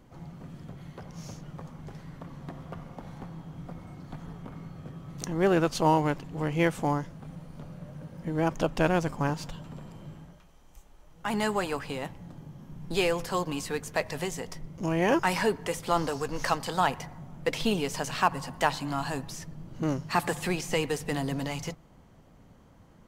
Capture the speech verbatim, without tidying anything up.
And really, that's all we're, we're here for. We wrapped up that other quest. I know why you're here. Yale told me to expect a visit. Oh yeah? I hoped this blunder wouldn't come to light, but Helios has a habit of dashing our hopes. Hmm. Have the three Sabers been eliminated?